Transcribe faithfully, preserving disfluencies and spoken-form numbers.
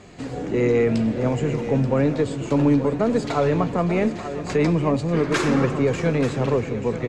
Eh, digamos, esos componentes son muy importantes. Además, también seguimos avanzando en lo que es investigación y desarrollo, porque